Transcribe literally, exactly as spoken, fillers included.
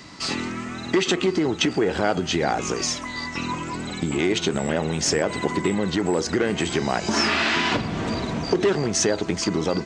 Este aqui tem o tipo errado de asas. E este não é um inseto porque tem mandíbulas grandes demais. O termo inseto tem sido usado